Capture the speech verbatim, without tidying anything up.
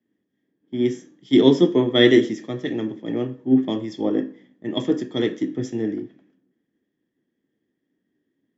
He's, he also provided his contact number for anyone who found his wallet and offered to collect it personally.